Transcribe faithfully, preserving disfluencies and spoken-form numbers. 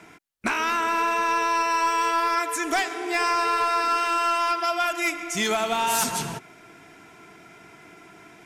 Chihuahua.